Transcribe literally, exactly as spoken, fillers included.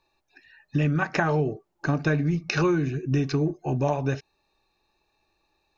Les maquereaux, quant à lui, creusent des trous au bord des fenêtres.